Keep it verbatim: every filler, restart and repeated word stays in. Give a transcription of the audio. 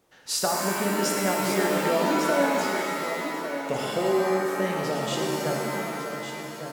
Stop looking at this thing out here and go, what's that? The whole thing is all shaped up.